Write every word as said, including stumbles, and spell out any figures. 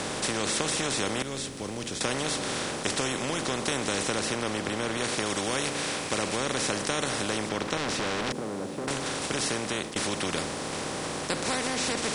sido socios y amigos por muchos años. Estoy muy contenta de estar haciendo mi primer viaje a Uruguay para poder resaltar la importancia de nuestra relación presente y futura. The partnership